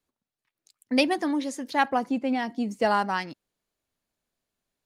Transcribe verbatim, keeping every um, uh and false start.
dejme tomu, že se třeba platíte nějaký vzdělávání.